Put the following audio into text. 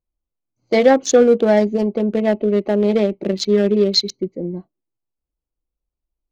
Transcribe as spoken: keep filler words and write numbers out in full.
Zero absolutua ez den tenperaturetan ere presio hori existitzen da.